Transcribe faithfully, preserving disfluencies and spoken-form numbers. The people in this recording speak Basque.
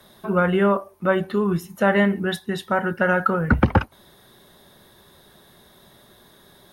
Horrek balio baitu bizitzaren beste esparruetarako ere.